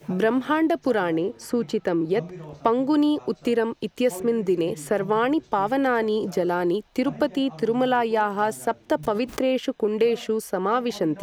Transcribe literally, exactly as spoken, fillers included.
ब्रह्माण्डपुराणे सूचितं यत् पङ्गुनी उत्तिरम् इत्यस्मिन् दिने सर्वाणि पावनानि जलानि तिरुपति तिरुमलायाः सप्त पवित्रेषु कुण्डेषु समाविशन्ति।